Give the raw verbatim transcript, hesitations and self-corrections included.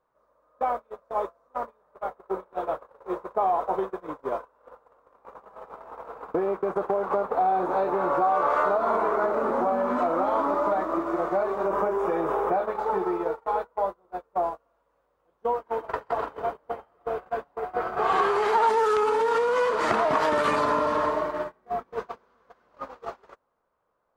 Down the inside, slamming into the back of Bulinella is the car of Indonesia. Big disappointment as Adrian Zard slowly making his way around the track. He's going to go into the pits. There's damage to the uh, side pods of that car. And Jordan Moore on the front, you have to take the third place for a second one.